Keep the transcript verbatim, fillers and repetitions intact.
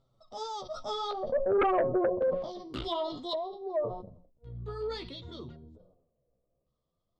Breaking news.